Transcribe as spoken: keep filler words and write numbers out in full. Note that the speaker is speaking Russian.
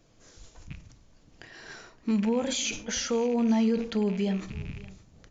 борщ шоу на ютубе